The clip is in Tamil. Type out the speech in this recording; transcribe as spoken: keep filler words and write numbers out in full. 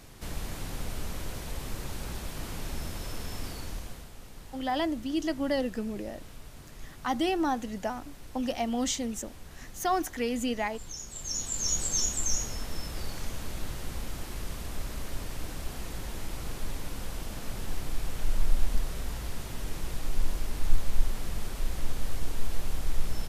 உங்களால் அந்த வீட்டில் கூட இருக்க முடியாது. அதே மாதிரி தான் உங்கள் எமோஷன்ஸும். Sounds Crazy right?